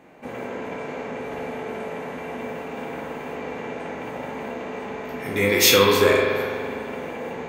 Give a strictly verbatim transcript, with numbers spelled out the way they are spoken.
And then it shows that